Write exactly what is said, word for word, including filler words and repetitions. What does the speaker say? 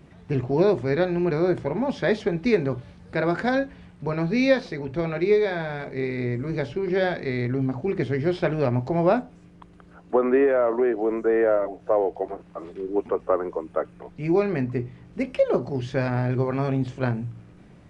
del juzgado federal número dos de Formosa, eso entiendo. Carvajal, buenos días, eh, Gustavo Noriega, eh, Luis Gasulla, eh, Luis Majul, que soy yo, saludamos. ¿Cómo va? Buen día, Luis, buen día, Gustavo, ¿cómo están? Un gusto estar en contacto. Igualmente. ¿De qué lo acusa el gobernador Insfrán?